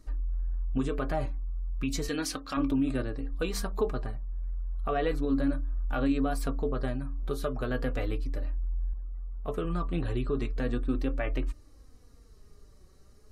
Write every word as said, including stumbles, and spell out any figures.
मुझे पता है पीछे से ना सब काम तुम ही कर रहे थे और ये सबको पता है। अब एलेक्स बोलता है ना, अगर ये बात सबको पता है ना तो सब गलत है पहले की तरह। और फिर उन्हें अपनी घड़ी को देखता है जो कि होती है पैटेक